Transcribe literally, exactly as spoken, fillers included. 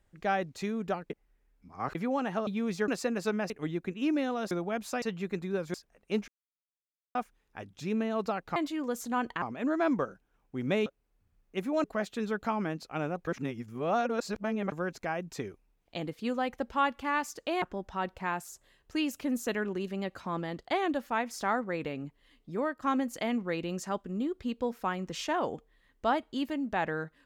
guide to Doctor Mark. If you want to help use your, send us a message, or you can email us to the website. You can do that at intro at gmail dot com. And you listen on Apple. And remember, we may, if you want questions or comments on an update, Introvert's Guide to. And if you like the podcast and Apple Podcasts, please consider leaving a comment and a five-star rating. Your comments and ratings help new people find the show. But even better,